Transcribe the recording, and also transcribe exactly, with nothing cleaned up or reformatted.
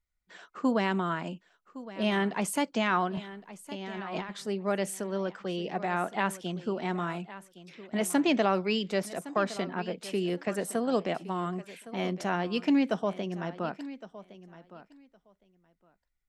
Who am I? Who am and I? I sat down and I, sat and down, I actually wrote a soliloquy about asking, who am I? And it's something that I'll read just a portion of it to you because it's a little bit long, and uh, you can read the whole thing in my book.